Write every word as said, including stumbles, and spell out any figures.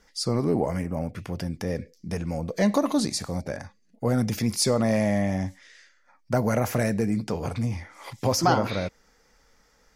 Sono due uomini l'uomo più potente del mondo. È ancora così secondo te? O è una definizione da guerra fredda e dintorni? Post guerra fredda?